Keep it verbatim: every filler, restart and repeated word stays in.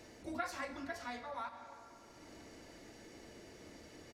กูก็ใช้มึงก็ใช้ปะวะ